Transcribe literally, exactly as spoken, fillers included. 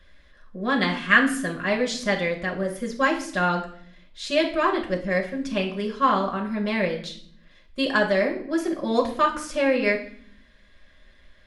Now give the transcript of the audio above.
One a handsome Irish setter that was his wife's dog. She had brought it with her from Tangley Hall on her marriage. The other was an old fox terrier.